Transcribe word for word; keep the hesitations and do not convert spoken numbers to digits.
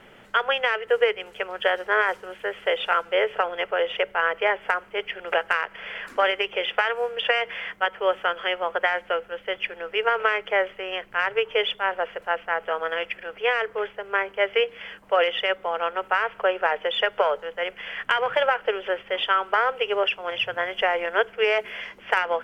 اما این نوید رو بدیم که مجددا از روز سه‌شنبه سامانه بارشی بعدی از سمت جنوب غرب وارد کشورمون میشه و تو استان‌های واقع در زاگرس جنوبی و مرکزی، غرب کشور و سپس در دامنه‌های جنوبی البرز مرکزی بارش باران و برف گاهی وزش باد رو داریم. اواخر وقت روز سه‌شنبه هم دیگه با شمال شدن جریانات روی سواحل